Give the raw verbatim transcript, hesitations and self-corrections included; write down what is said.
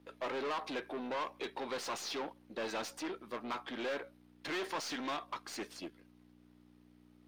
relate les combats et conversations dans un style vernaculaire très facilement accessible.